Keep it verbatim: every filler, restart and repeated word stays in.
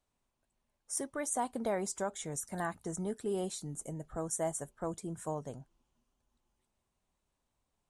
Supersecondary structures can act as nucleations in the process of protein folding.